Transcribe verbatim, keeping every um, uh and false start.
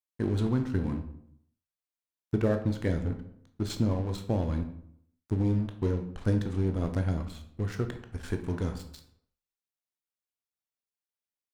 It was a wintry one. The darkness gathered, the snow was falling, the wind wailed plaintively about the house, or shook it with fitful gusts.